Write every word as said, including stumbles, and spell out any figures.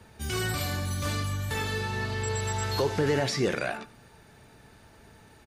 Cope de la Sierra.